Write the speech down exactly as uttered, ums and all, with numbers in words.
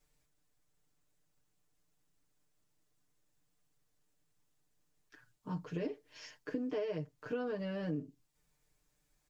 아, 그래? 근데 그러면은